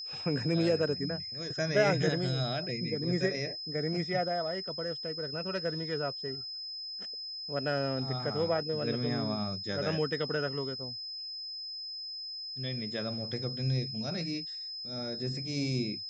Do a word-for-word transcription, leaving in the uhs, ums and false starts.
गर्मी ज्यादा अरे रहती नहीं ना। नहीं वैसा नहीं है। हाँ, गर्मी हाँ नहीं नहीं गर्मी वैसा से नहीं है। गर्मी से याद आया भाई, कपड़े उस टाइप पे रखना थोड़े गर्मी के हिसाब से ही, वरना दिक्कत हो हाँ बाद में, वरना गर्मी तुम वहाँ ज्यादा ज्यादा है। मोटे कपड़े रख लोगे तो। नहीं नहीं ज्यादा मोटे कपड़े नहीं रखूंगा ना कि अ, जैसे कि